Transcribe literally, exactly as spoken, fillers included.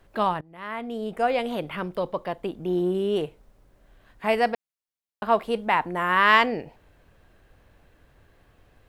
ก่อนหน้านี้ก็ยังเห็นทำตัวปกติดีใครจะไปเขาคิดแบบนั้น